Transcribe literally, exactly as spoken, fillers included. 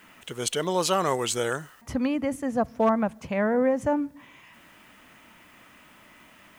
Activist Emma Lozano was there. To me, this is a form of terrorism.